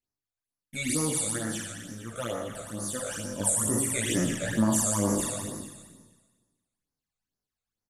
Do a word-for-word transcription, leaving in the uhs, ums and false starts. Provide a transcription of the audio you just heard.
He is also mentioned in regard to construction of fortifications at Massa Road.